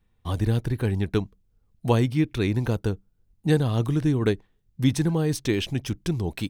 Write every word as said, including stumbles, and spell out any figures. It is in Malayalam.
അതിരാത്രി കഴിഞ്ഞിട്ടും വൈകിയ ട്രെയിനും കാത്ത് ഞാൻ ആകുലതയോടെ വിജനമായ സ്റ്റേഷനു ചുറ്റും നോക്കി.